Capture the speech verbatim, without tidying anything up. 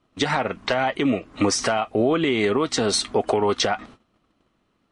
jihar ta Imo, Mister Wole Rochas Okorocha